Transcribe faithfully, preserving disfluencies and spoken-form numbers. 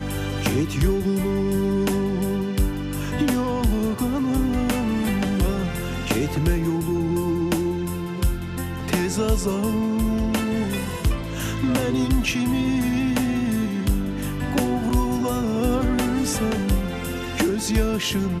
Git yolunu, yorganıma, gitme yolu tez azal. Benim kimi qovrularsan göz yaşın